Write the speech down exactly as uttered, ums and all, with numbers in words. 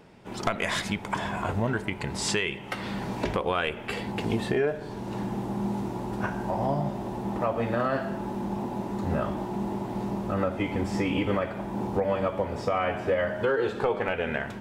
I mean, you, I wonder if you can see, but like, can you see this at all? Probably not. No. I don't know if you can see even like rolling up on the sides there. There is coconut in there.